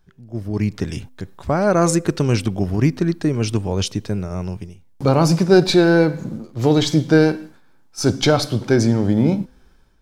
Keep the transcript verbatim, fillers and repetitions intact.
говорители. Каква е разликата между говорителите и между водещите на новини? Разликата е, че водещите са част от тези новини,